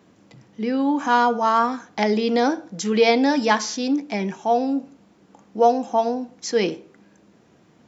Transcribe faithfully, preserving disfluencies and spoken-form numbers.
Lui Hah Wah Elena Juliana Yasin and Wong Hong Suen